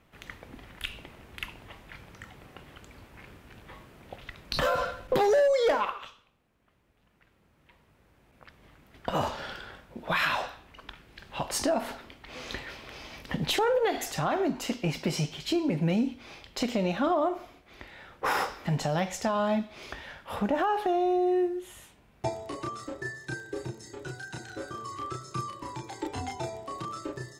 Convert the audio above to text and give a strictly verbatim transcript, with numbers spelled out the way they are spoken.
Booyah! Oh, wow. Hot stuff. And join me next time in Tiddly's Busy Kitchen with me, Tiddly Hahn. Until next time, Goede Hafiz.